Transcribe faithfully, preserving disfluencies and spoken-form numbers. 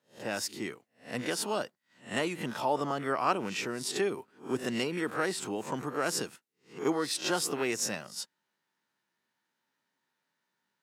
Task Q. And guess what? Now you can call them on your auto insurance too, with the Name Your Price tool from Progressive. It works just the way it sounds.